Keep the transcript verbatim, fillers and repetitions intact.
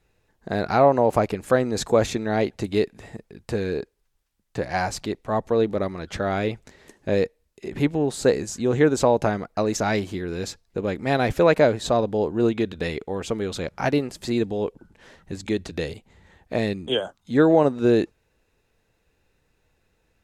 and I don't know if I can frame this question right to get to to ask it properly, but I'm going to try. Uh, people say, you'll hear this all the time, at least I hear this. They're like, man, I feel like I saw the bullet really good today. Or somebody will say, I didn't see the bullet as good today. And yeah. you're one of the